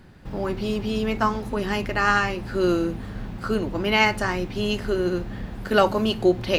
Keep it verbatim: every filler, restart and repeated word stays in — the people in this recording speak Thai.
โอ๊ยพี่พี่ไม่ต้องคุยให้ก็ได้คือคือหนูก็ไม่แน่ใจพี่คือคือเราก็มี group text